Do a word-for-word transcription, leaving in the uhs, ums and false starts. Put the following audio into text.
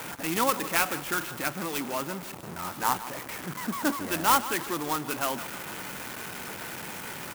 And you know what the Catholic Church definitely wasn't? Gnostic. Gnostic. The Gnostics were the ones that held